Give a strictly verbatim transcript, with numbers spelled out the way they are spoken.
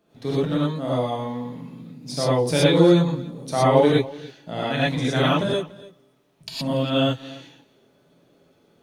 Turpinam uh, savu ceļojumu cauri uh, Nekņas grāmatai. Un, uh,